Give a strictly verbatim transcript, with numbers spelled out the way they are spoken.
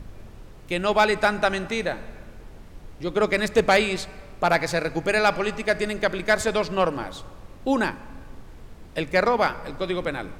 que no vale tanta mentira. Yo creo que en este país, para que se recupere la política, tienen que aplicarse dos normas. Una, el que roba, el Código Penal.